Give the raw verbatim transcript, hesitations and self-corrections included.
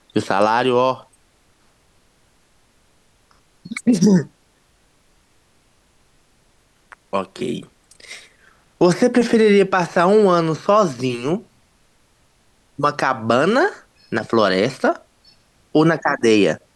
E o salário, ó. Ok. Você preferiria passar um ano sozinho, numa cabana na floresta ou na cadeia?